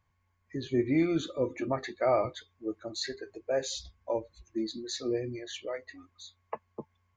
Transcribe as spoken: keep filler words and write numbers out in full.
His reviews of dramatic art were considered the best of these miscellaneous writings.